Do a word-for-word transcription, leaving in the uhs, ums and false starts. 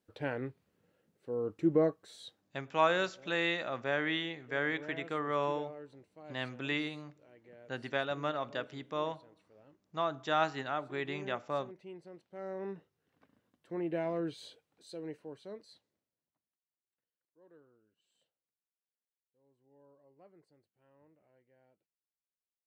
ten for two bucks. Employers play a very, very critical role in enabling the development of their people, not just in upgrading their firm. seventeen cents a pound, twenty dollars and seventy-four cents. Rotors, those were eleven cents a pound. I got